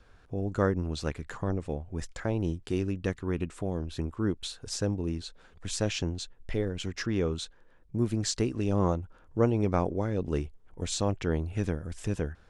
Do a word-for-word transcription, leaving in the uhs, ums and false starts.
The whole garden was like a carnival, with tiny, gaily decorated forms in groups, assemblies, processions, pairs or trios, moving stately on, running about wildly, or sauntering hither or thither.